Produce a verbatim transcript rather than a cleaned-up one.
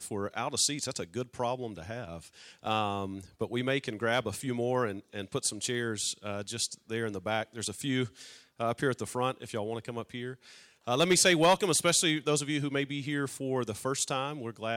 if we're out of seats, that's a good problem to have. Um, but we may can grab a few more and, and put some chairs uh, just there in the back. There's a few uh, up here at the front if y'all want to come up here. Uh, let me say welcome, especially those of you who may be here for the first time. We're glad